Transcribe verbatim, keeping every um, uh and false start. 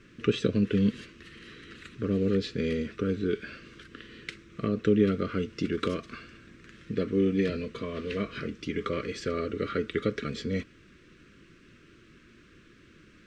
としては本当にバラバラですね。とりあえず、アートレアが入っているか、ダブルレアのカードが入っているか、エスアール が入っているかって感じですね。